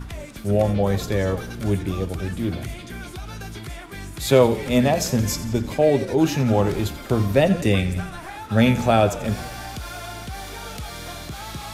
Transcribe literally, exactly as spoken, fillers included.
warm, moist air would be able to do that. So in essence, the cold ocean water is preventing rain clouds and